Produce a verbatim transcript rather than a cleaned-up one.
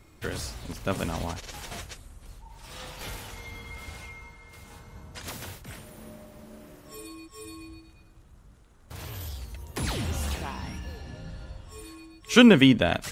It's definitely not why. Shouldn't have eaten that.